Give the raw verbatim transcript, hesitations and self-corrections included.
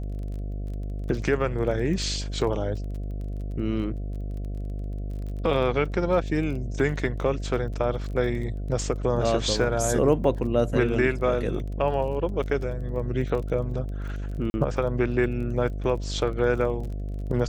الجبن والعيش شغل عالي. امم آه غير كده بقى في الدرينكينج كالتشر، انت عارف تلاقي ناس سكرانة ماشية اه في طبعا، الشارع بس عادي اوروبا كلها تقريبا بالليل بتبقى بقى كده. ال- اه ما هو اوروبا كده يعني، وامريكا والكلام ده. امم مثلا بالليل نايت كلابس شغالة و... والناس